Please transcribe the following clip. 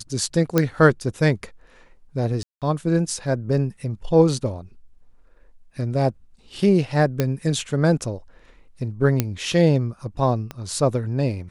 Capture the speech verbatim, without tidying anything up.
distinctly hurt to think that his confidence had been imposed on, and that he had been instrumental in bringing shame upon a Southern name.